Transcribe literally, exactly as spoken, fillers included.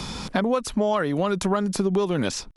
And what's more, he wanted to run into the wilderness.